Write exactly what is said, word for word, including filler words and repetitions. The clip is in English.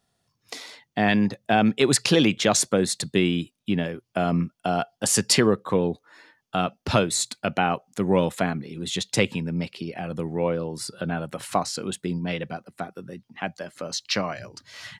And um, it was clearly just supposed to be, you know, um, uh, a satirical uh, post about the royal family. It was just taking the mickey out of the royals and out of the fuss that was being made about the fact that they had their first child.